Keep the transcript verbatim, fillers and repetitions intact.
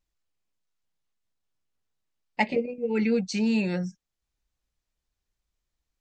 Aquele olhudinho.